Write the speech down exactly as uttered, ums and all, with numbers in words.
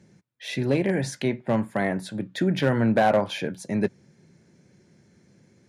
She later escaped from France with two German battleships in the